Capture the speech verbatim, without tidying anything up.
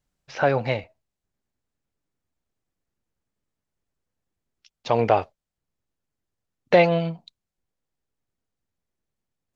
사용해. 정답. 땡.